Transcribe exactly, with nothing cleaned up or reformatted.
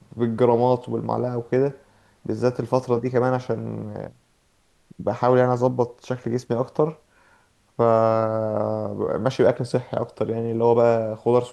بالجرامات وبالمعلقة وكده، بالذات الفترة دي كمان عشان بحاول يعني اظبط شكل جسمي اكتر. ف ماشي باكل صحي اكتر، يعني اللي هو بقى خضار